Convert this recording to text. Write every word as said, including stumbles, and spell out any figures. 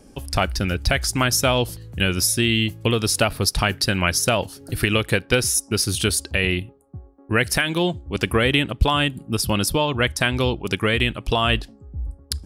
typed in the text myself, you know, the C, all of the stuff was typed in myself. If we look at this, this is just a rectangle with a gradient applied. This one as well, rectangle with a gradient applied.